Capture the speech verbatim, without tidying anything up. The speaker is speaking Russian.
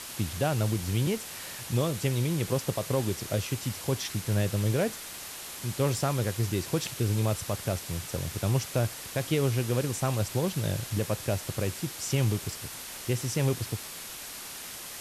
пич, да, она будет звенеть, но, тем не менее, просто потрогать, ощутить, хочешь ли ты на этом играть. То же самое, как и здесь. Хочешь ли ты заниматься подкастами в целом? Потому что, как я уже говорил, самое сложное для подкаста пройти в семь выпусков. Если семь выпусков